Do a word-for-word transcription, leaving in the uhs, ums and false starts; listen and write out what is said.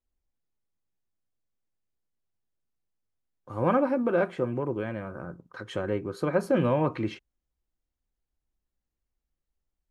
هو انا بحب الاكشن برضه يعني، ما اضحكش عليك، بس بحس ان هو كليشيه.